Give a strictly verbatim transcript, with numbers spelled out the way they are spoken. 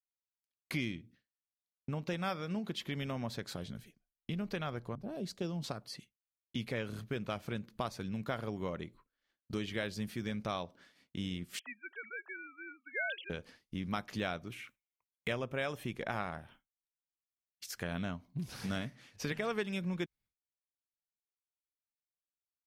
que não tem nada, nunca discriminou homossexuais na vida. E não tem nada contra. Ah, isso cada um sabe de si. E que de repente à frente passa-lhe num carro alegórico dois gajos em fio dental e vestidos a cabeça de gaja e maquilhados. Ela para ela fica, ah, isto se calhar não, não é? Ou seja, aquela velhinha que nunca